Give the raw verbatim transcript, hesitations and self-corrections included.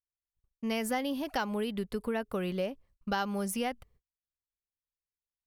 নেজানিহে কামুৰি দুটুকুৰা কৰিলে বা মজিয়াত